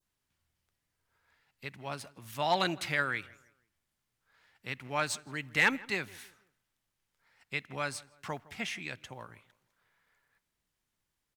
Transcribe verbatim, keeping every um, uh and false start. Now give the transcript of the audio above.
It was voluntary. It was redemptive. It was propitiatory.